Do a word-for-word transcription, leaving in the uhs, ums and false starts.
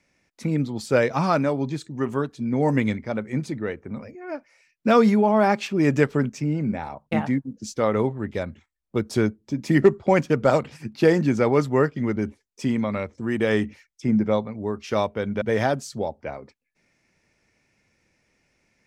teams will say, ah, no, we'll just revert to norming and kind of integrate them. I'm like, yeah, no, you are actually a different team now. Yeah. You do need to start over again. But to, to, to your point about changes, I was working with a team on a three-day team development workshop, and they had swapped out.